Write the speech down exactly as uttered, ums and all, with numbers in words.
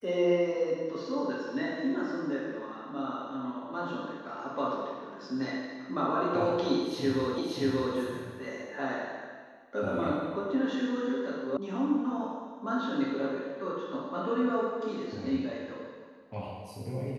えーっと、そうですね。今住んでるのは、まあ、あの、マンションというか、アパートというかですね、まあ、割と大あ、きい集合、集合住そうなんですね。宅で、はい。ただ、まあ、はい。こっちの集合住宅は、日本のマンションに比べると、ちょっと間取りは大きいですね、意はい。外と。あ、それはいい